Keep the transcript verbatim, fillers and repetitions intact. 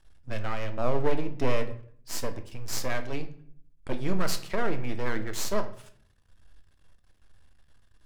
Then I am already dead, said the king sadly, but you must carry me there yourself.